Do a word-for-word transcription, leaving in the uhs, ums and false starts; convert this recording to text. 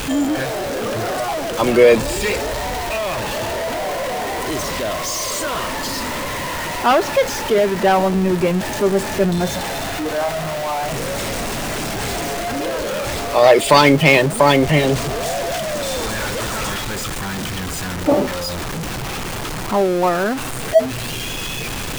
I'm good. This stuff sucks. I always get scared to download new games. I feel like it's gonna mess up my computer. I don't know why. Alright, frying pan, frying pan. Hello?